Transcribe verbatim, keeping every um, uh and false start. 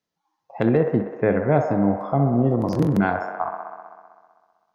Tḥella-t-id terbaɛt n uxxam n yilemẓi n Mεatqa.